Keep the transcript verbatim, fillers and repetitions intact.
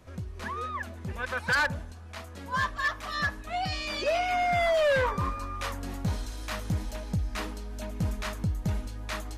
Matasan! Wapapapri! Woo!